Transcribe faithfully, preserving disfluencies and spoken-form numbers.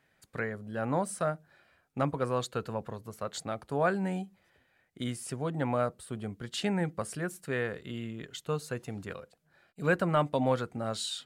спреев для носа. Нам показалось, что это вопрос достаточно актуальный. И сегодня мы обсудим причины, последствия и что с этим делать. И в этом нам поможет наш